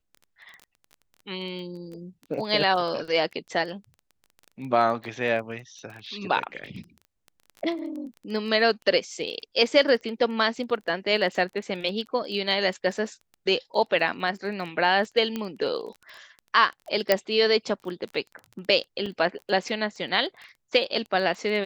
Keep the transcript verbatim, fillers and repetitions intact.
Mm, un helado de aquetzal. Va, aunque sea, pues. Ay, que Va. te cae. Número trece. Es el recinto más importante de las artes en México y una de las casas de ópera más renombradas del mundo. A. El Castillo de Chapultepec. B. El Palacio Nacional. C. El Palacio de